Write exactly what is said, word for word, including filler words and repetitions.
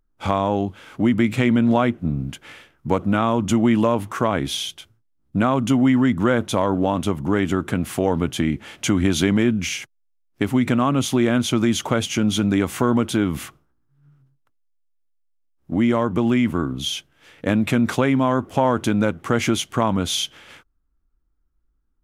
how we became enlightened. But now do we love Christ? Now do we regret our want of greater conformity to his image? If we can honestly answer these questions in the affirmative, we are believers and can claim our part in that precious promise.